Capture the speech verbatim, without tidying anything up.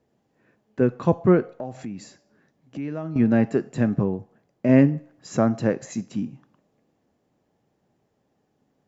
The Corporate Office, Geylang United Temple and Suntec City.